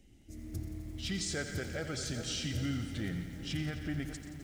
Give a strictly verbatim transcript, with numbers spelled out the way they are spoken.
She said that ever since she moved in, she had been ex-